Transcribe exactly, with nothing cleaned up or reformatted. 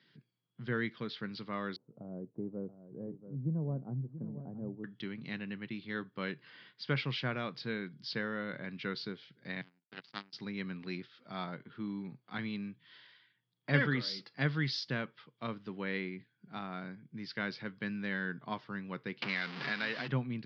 very close friends of ours uh, gave us, uh, you know what, I'm just going to, I know we're doing anonymity here, but special shout out to Sarah and Joseph and their sons Liam and Leaf, uh, who, I mean, every every step of the way, uh, these guys have been there offering what they can, and I, I don't mean to